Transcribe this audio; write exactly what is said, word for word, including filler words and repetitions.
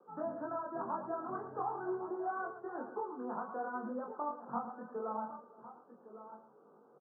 देखना जे Hajin story India से घूमे करा जे अपा फर्स्ट क्लास।